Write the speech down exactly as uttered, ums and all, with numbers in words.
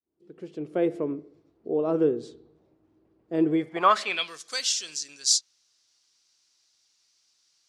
the Christian faith from all others. And we've been asking a number of questions in this